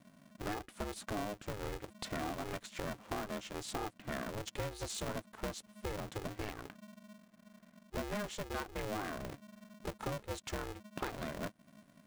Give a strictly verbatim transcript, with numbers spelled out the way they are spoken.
Route from skull to root of tail, a mixture of hardish and soft hair, which gives a sort of crisp feel to the hand. The hair should not be wiry. The coat is trimmed tightly with